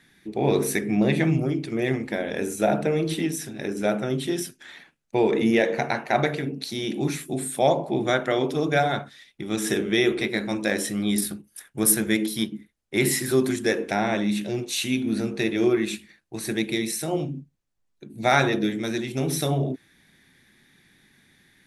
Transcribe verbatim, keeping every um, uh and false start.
Pô, você manja muito mesmo, cara. É exatamente isso, é exatamente isso. Pô, e aca- acaba que, que o, o foco vai para outro lugar. E você vê o que que acontece nisso. Você vê que esses outros detalhes antigos, anteriores, você vê que eles são válidos, mas eles não são